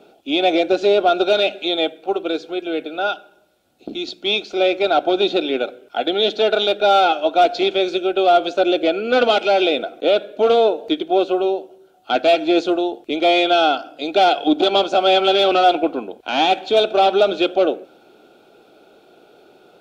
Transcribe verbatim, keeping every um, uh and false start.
ఈయనకి ఎంతసేపు అందుకనే ఈయన ఎప్పుడు ప్రెస్ మీట్లు పెట్టినా he speaks like an opposition leader. Administrator లెక్క ఒక చీఫ్ ఎగ్జిక్యూటివ్ ఆఫీసర్ లెక్క ఎన్నడూ మాట్లాడలే ఈయన. ఎప్పుడు తిట్టిపోసుడు, అటాక్ చేసుడు, ఇంకా ఆయన ఇంకా ఉద్యమం సమయంలోనే ఉన్నాడు అనుకుంటుండు. యాక్చువల్ ప్రాబ్లమ్స్ చెప్పడు.